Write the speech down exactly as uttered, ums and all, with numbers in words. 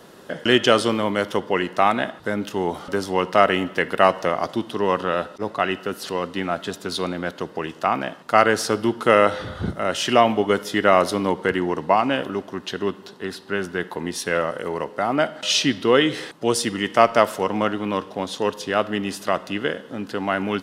Legea zonelor metropolitane pentru dezvoltare integrată a tuturor localităților din aceste zone metropolitane, care să ducă și la îmbogățirea zonelor periurbane, lucru cerut expres de Comisia Europeană, și doi, posibilitatea formării unor consorții administrative între mai multe